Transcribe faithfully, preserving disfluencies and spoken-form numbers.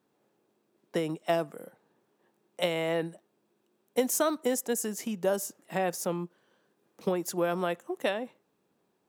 thing ever. And in some instances, he does have some points where I'm like, okay,